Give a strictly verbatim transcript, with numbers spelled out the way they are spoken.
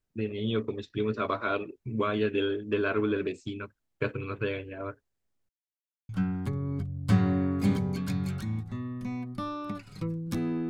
de niño con mis primos a bajar guayas del, del árbol del vecino, que hasta nos regañaba.